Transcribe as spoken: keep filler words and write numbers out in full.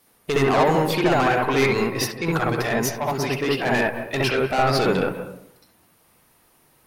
In den Augen vieler meiner Kollegen ist Inkompetenz offensichtlich eine entschuldbare Sünde.